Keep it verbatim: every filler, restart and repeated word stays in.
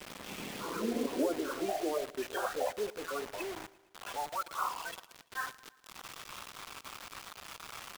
What is he going to specifically do? Or what